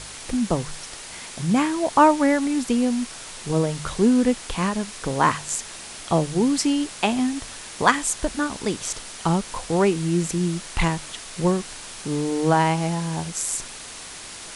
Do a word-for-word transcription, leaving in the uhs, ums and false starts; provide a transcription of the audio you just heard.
can boast. And now our rare museum will include a cat of glass, a woozy, and, last but not least, a crazy patchwork lass.